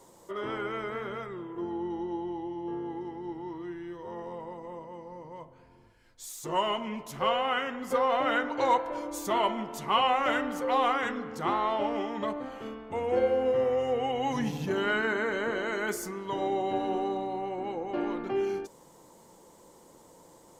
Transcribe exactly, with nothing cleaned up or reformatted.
Sometimes I'm up, sometimes I'm down. Oh, yes, Lord.